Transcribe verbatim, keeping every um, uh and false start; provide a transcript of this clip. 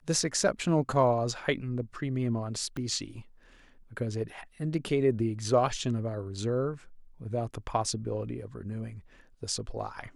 This exceptional cause heightened the premium on specie because it indicated the exhaustion of our reserve without the possibility of renewing the supply.